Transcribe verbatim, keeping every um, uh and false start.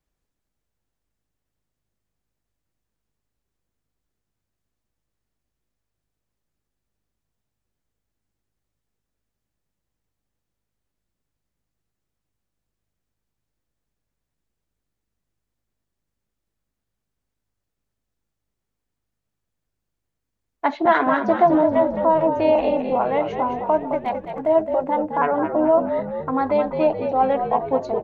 আসলে আমার যেটা মনে হয় যে এই জলের সংকট দেখা দেওয়ার প্রধান কারণ হলো আমাদের যে জলের অপচয়।